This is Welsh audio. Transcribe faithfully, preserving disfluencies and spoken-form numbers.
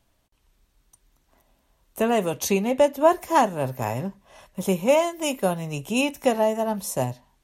Dylai fod tri neu bedwar car ar gael, felly hen ddigon i ni gyd gyrraedd ar amser.